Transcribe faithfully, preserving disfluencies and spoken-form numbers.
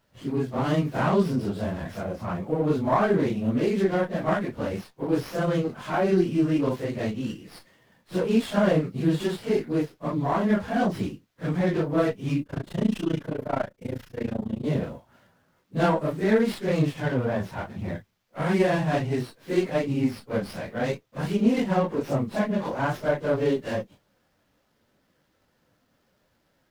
he was buying thousands of Xanax at a time, or was moderating a major darknet marketplace, or was selling highly illegal fake I Ds. So each time, he was just hit with a minor penalty compared to what he potentially could have got if they only knew. Now, a very strange turn of events happened here. Arya had his fake I Ds website, right? But he needed help with some technical aspect of it that